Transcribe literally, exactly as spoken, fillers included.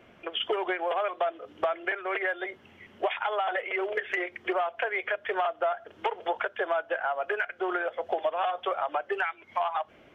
isku ogeyn wada hadal baan baan meel loo yeelay wax allaale iyo wixii dhibaatadii ka timaada burbur ka timaada ama dhinac dawladda xukuumadda ama dhinac muxuu ahaa